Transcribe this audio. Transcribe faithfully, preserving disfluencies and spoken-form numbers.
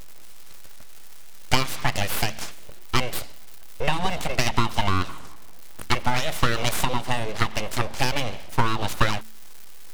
That's what is it. And no one can be above the law. And bereaved families, some of whom have been complaining for almost five